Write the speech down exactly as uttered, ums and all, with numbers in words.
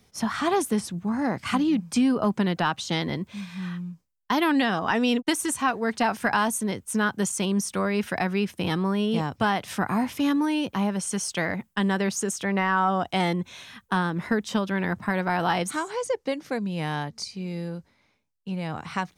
So how does this work? How do you do open adoption? And mm-hmm. I don't know. I mean, this is how it worked out for us, and it's not the same story for every family. Yep. But for our family, I have a sister, another sister now, and um, her children are a part of our lives. How has it been for Mia to, you know, have